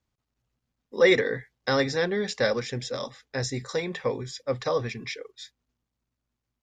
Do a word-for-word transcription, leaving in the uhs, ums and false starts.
Later, Alexander established himself as the acclaimed host of television shows.